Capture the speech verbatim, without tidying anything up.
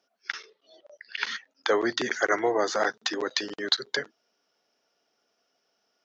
dawidi aramubaza ati watinyutse ute